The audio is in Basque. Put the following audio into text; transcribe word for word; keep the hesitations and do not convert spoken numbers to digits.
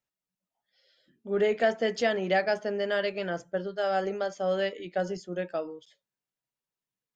Gure ikastetxean irakasten denarekin aspertuta baldin bazaude, ikasi zure kabuz.